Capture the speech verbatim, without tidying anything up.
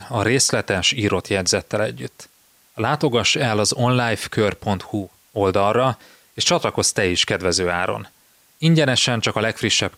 a részletes írott jegyzettel együtt. Látogass el az onlifekör pont hu oldalra, és csatlakozz te is kedvező áron. Ingyenesen csak a legfrissebb